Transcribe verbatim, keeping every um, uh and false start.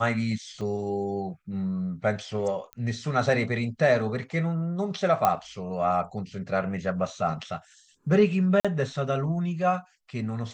mai visto, mh, penso, nessuna serie per intero perché non, non ce la faccio a concentrarmici abbastanza. Breaking Bad è stata l'unica che, nonostante